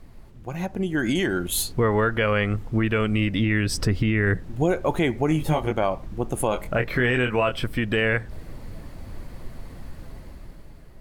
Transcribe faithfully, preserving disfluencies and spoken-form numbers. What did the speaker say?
What happened to your ears? Where we're going, we don't need ears to hear. What? Okay, what are you talking about? What the fuck? I created Watch If You Dare.